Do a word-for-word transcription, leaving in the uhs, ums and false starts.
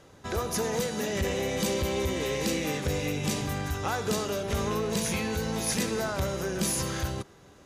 Don't take me, I gotta know if you feel lovers.